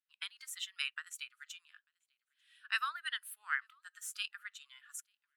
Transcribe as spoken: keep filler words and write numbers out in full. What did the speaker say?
any decision made by the state of Virginia. I've only been informed that the state of Virginia has